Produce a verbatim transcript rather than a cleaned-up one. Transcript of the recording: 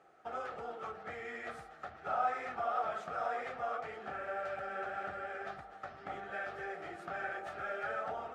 Bulduk biz daima aşk, daima millet, millete hizmetle